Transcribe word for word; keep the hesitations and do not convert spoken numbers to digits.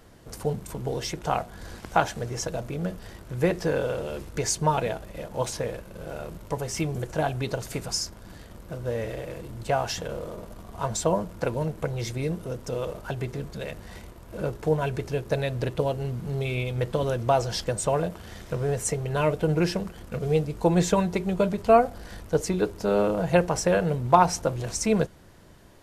futbollit shqiptar. Thash me disa gabime, vetë pjesëmarrja ose profesimi me tre arbitrat FIFA-s dhe gjashtë anësor tregon për një zhvillim dhe të arbitrit puna arbitrit të ne drejtohet me metodë dhe baza shkencore, në përmjet seminarëve të ndryshëm, në përmjet i komisionit teknik arbitrar, të cilët her pas here në bazë të vlerësimit